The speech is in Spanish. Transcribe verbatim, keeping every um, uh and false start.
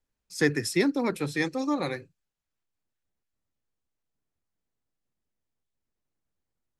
setecientos ochocientos dólares.